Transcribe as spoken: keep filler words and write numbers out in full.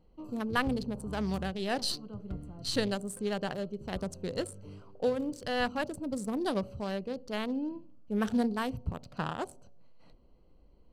Wir haben lange nicht mehr zusammen moderiert. Wird auch wieder Zeit. Schön, dass es wieder da, die Zeit dafür ist. Und äh, heute ist eine besondere Folge, denn wir machen einen Live-Podcast.